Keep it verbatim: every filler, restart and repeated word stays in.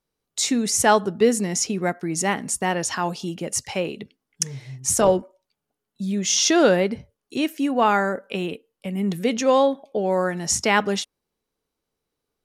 to sell the business he represents. That is how he gets paid. Mm-hmm. So you should, if you are a an individual or an established